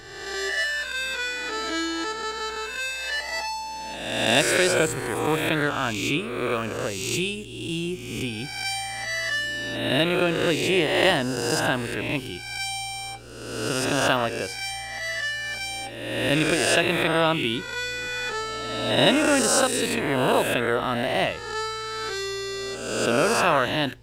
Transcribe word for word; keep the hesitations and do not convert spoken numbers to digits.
Next phrase starts with your fourth finger on G. You're going to play G, E, D. And then you're going to play G again, this time with your pinky. So it's going to sound like this. And you put your second finger on B. And then you're going to substitute your middle finger on the A. So notice how our hand